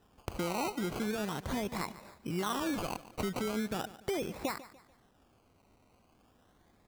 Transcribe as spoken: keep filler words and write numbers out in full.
我只是让老太太拉着之间的对象。